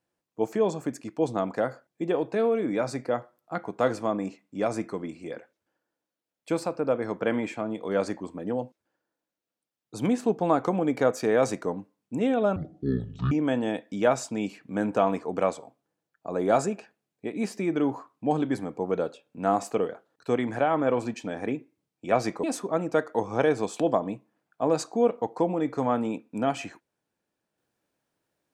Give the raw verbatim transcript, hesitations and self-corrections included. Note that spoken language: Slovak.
Vo filozofických poznámkach ide o teóriu jazyka ako tzv. Jazykových hier. Čo sa teda v jeho premýšľaní o jazyku zmenilo? Zmysluplná komunikácia jazykom nie je len výmene jasných mentálnych obrazov, ale jazyk je istý druh, mohli by sme povedať, nástroja, ktorým hráme rozličné hry. Jazykom nie sú ani tak o hre so slovami, ale skôr o komunikovaní našich